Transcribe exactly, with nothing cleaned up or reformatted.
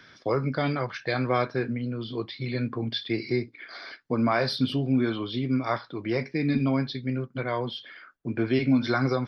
folgen kann auf sternwarte Bindestrich ottilien Punkt de. Und meistens suchen wir so sieben, acht Objekte in den neunzig Minuten raus und bewegen uns langsam